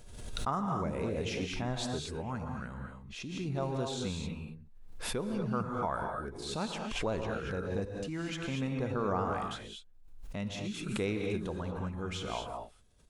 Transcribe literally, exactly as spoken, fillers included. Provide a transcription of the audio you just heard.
On the way, as she passed the drawing room, she beheld a scene, filling her heart with such pleasure that the tears came into her eyes, and she forgave the delinquent herself.